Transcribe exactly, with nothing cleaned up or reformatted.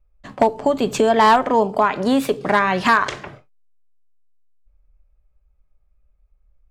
พบผู้ติดเชื้อแล้วรวมกว่ายี่สิบรายค่ะ